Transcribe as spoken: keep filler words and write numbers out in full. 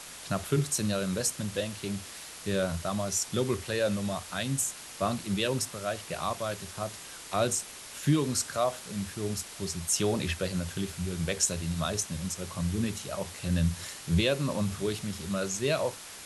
knapp fünfzehn Jahre Investmentbanking, der damals Global Player Nummer eins Bank im Währungsbereich gearbeitet hat, als Führungskraft in Führungsposition. Ich spreche natürlich von Jürgen Wechsler, den die meisten in unserer Community auch kennen werden und wo ich mich immer sehr auf